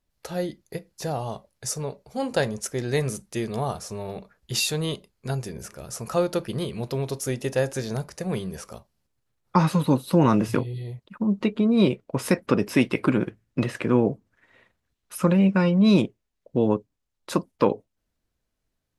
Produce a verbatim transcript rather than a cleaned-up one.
体、え、じゃあ、その本体につけるレンズっていうのは、その一緒に、なんていうんですか、その買うときにもともとついてたやつじゃなくてもいいんですか？あ、そうそう、そうなんですよ。ええ。基本的にこうセットでついてくるんですけど、それ以外に、こう、ちょっと